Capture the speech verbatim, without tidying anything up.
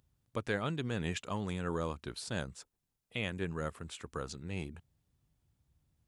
but they're undiminished only in a relative sense and in reference to present need.